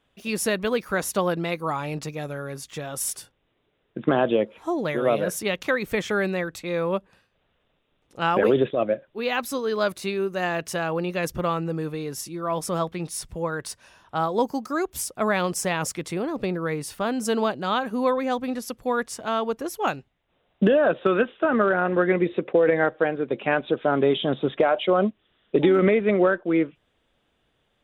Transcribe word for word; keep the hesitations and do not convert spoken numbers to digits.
Like you said, Billy Crystal and Meg Ryan together is just... It's magic. Hilarious. Yeah, Carrie Fisher in there, too. Uh, yeah, we, we just love it. We absolutely love, too, that uh, when you guys put on the movies, you're also helping support uh, local groups around Saskatoon, helping to raise funds and whatnot. Who are we helping to support uh, with this one? Yeah, so this time around, we're going to be supporting our friends at the Cancer Foundation of Saskatchewan. They do amazing work. We've